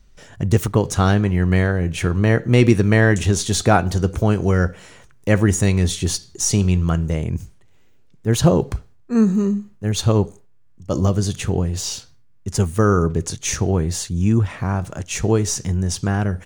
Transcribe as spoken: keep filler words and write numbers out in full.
a difficult time in your marriage, or mar- maybe the marriage has just gotten to the point where everything is just seeming mundane. There's hope. Mm-hmm. There's hope, but love is a choice. It's a verb. It's a choice. You have a choice in this matter.